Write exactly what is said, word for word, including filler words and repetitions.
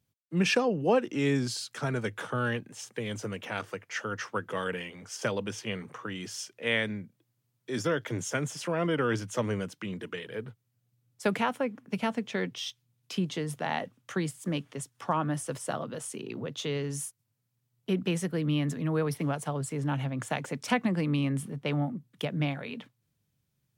Michelle, what is kind of the current stance in the Catholic Church regarding celibacy and priests? And is there a consensus around it, or is it something that's being debated? So Catholic, the Catholic Church teaches that priests make this promise of celibacy, which is, it basically means, you know, we always think about celibacy as not having sex. It technically means that they won't get married.